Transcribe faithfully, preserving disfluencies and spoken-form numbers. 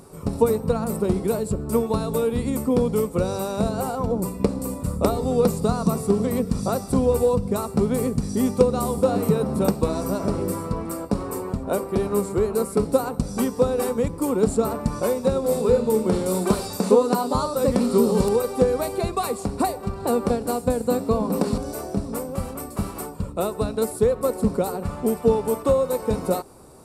Foi atrás da igreja, num bailarico de verão. A lua estava a sorrir, a tua boca a pedir, e toda a aldeia também a querer nos ver acertar. E para me encorajar, ainda me lembro o meu bem. Toda a malta gritou, até é quem baixo, hey! Aperta, aperta com a banda sempre a tocar, o povo todo a cantar.